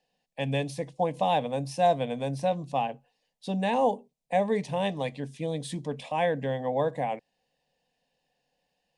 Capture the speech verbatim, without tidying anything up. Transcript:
and then six point five, and then seven, and then seven point five. So now every time like you're feeling super tired during a workout,